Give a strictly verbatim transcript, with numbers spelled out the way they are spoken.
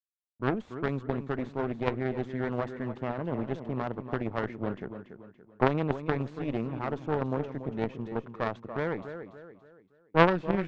Bruce, spring's been pretty slow to get here this year in western Canada, and we just came out of a pretty harsh winter. Going into spring seeding, how do soil moisture conditions look across the prairies? Well, as usual,